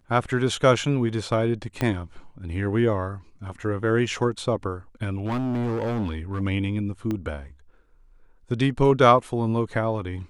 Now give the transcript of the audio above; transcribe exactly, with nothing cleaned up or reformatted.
After discussion, we decided to camp, and here we are, after a very short supper and one meal only remaining in the food bag. The depot doubtful in locality,